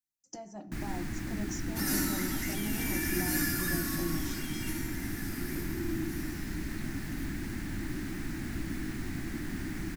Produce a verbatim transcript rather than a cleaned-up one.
Desert birds could experience a very familiar with life without ownership.